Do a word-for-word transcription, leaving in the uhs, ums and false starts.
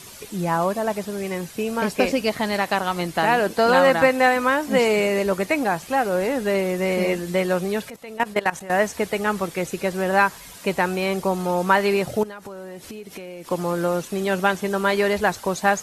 Y ahora la que se me viene encima... Esto que, sí que genera carga mental. Claro, todo Laura. Depende además de, de lo que tengas, claro, ¿eh? de, de, sí. de los niños que tengan, de las edades que tengan, porque sí que es verdad que también como madre viejuna puedo decir que como los niños van siendo mayores, las cosas